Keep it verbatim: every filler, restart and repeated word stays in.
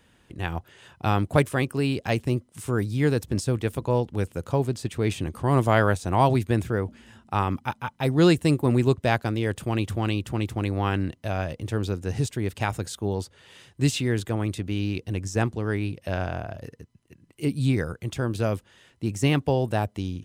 Now, um, quite frankly, I think for a year that's been so difficult with the COVID situation and coronavirus and all we've been through, um, I, I really think when we look back on the year twenty twenty, twenty twenty-one, uh, in terms of the history of Catholic schools, this year is going to be an exemplary uh, year in terms of the example that the